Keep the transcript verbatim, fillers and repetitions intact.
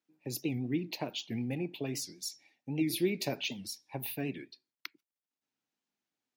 has been retouched in many places, and these retouchings have faded.